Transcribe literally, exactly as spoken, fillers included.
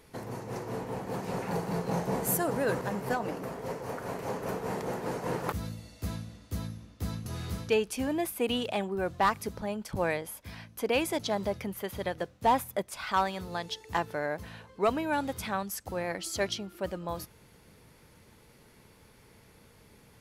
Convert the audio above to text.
So rude, I'm filming. Day two in the city and we were back to playing tourists. Today's agenda consisted of the best Italian lunch ever, roaming around the town square searching for the most